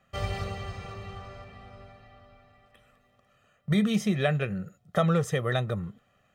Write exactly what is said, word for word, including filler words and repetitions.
BBC London தமிழோசை வழங்கும்